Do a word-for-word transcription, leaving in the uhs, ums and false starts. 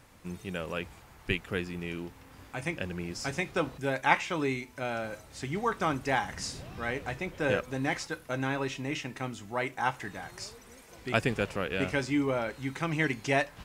you know, like big crazy new I think, enemies. I think the the actually uh, so you worked on Dax, right? I think the yep. the next Annihilation Nation comes right after Dax. Be I think that's right. Yeah. Because you uh, you come here to get